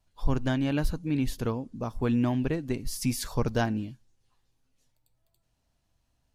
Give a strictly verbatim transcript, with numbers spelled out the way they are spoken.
Jordania las administró bajo el nombre de Cisjordania.